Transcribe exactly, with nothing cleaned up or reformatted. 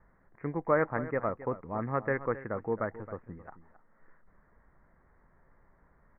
중국과의 관계가 곧 완화될 것이라고 밝혔었습니다.